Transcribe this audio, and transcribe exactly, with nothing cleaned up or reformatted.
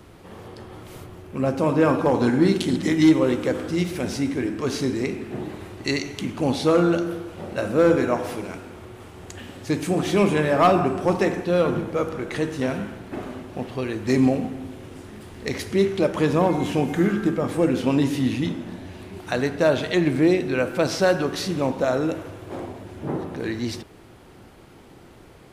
On attendait encore de lui qu'il délivre les captifs ainsi que les possédés et qu'il console la veuve et l'orphelin. Cette fonction générale de protecteur du peuple chrétien contre les démons explique la présence de son culte et parfois de son effigie à l'étage élevé de la façade occidentale que